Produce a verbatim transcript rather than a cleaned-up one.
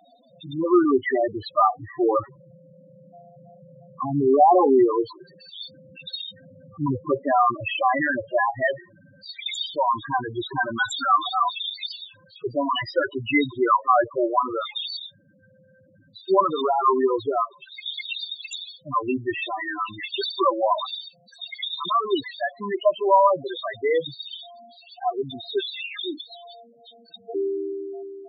I've never really tried this spot before. On the rattle reels, I'm going to put down a shiner and a flathead, so I'm kind of just kind of messing around the house. But then when I start to jig here, I'll probably pull one of the one of the rattle reels out, and I'll leave the shiner on here just for a walleye. I'm not really expecting to catch a walleye, but if I did, I would just just treat.